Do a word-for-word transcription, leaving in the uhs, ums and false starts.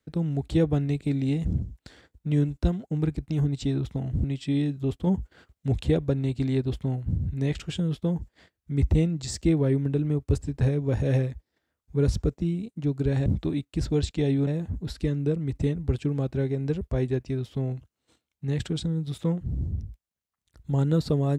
तो मुखिया बनने के लिए न्यूनतम उम्र कितनी होनी चाहिए दोस्तों? होनी चाहिए दोस्तों मुखिया बनने के लिए दोस्तों। नेक्स्ट क्वेश्चन दोस्तों, मीथेन जिसके वायुमंडल में उपस्थित है वह है बृहस्पति जो ग्रह है, तो इक्कीस वर्ष की आयु है उसके अंदर मीथेन प्रचुर मात्रा के अंदर पाई जाती है दोस्तों। नेक्स्ट क्वेश्चन है दोस्तों, मानव समाज